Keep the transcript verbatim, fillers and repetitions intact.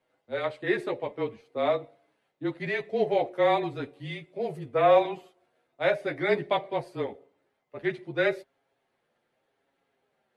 É, acho que esse é o papel do Estado. Eu queria convocá-los aqui, convidá-los a essa grande pactuação, para que a gente pudesse